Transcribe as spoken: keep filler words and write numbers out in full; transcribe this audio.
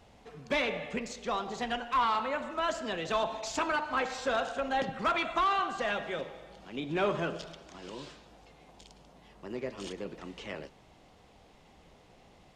Beg Prince John to send an army of mercenaries or summon up my serfs from their grubby farms to help you. I need no help, my lord. When they get hungry, they'll become careless.